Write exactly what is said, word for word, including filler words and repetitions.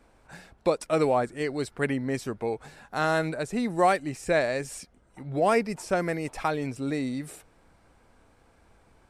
But otherwise, it was pretty miserable. And as he rightly says, why did so many Italians leave